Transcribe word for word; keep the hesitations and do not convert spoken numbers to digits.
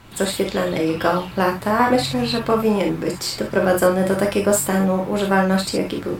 z oświetlanego lata. Myślę, że powinien być doprowadzony do takiego stanu używalności, jaki był